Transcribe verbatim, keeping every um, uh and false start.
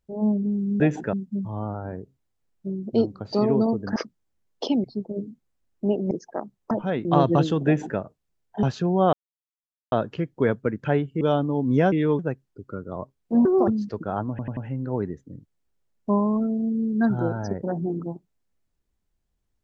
うんうんですか？うんうんはい。うんえ、なんか素どの人でも。か、県聞いてね、ねですか？はい。はい。あ、場所巡るみたいな。ですか？はい。場所は結構やっぱり太平洋側の宮城崎とかが、うん。高知とかあの辺が多いですね。あー、なんでそはい。こら辺が。